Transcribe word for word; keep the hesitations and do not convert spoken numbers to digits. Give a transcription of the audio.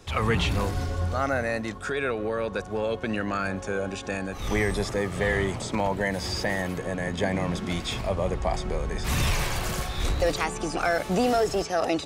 original. Lana and Andy created a world that will open your mind to understand that we are just a very small grain of sand in a ginormous beach of other possibilities. The Wachowskis are the most detail-oriented